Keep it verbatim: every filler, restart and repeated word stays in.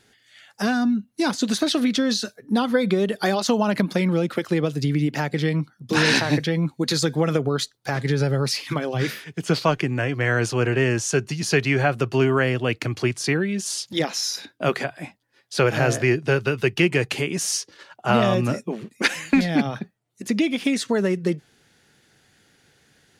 Um, yeah, so the special features, not very good. I also want to complain really quickly about the D V D packaging, Blu-ray packaging, which is like one of the worst packages I've ever seen in my life. It's a fucking nightmare is what it is. So do you, so do you have the Blu-ray like complete series? Yes. Okay. So it has uh, the, the, the, the Giga case. Um, yeah, it's, yeah. It's a Giga case where they, they